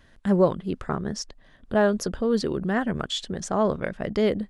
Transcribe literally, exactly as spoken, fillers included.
"I won't," he promised, "but I don't suppose it would matter much to Miss Oliver if I did."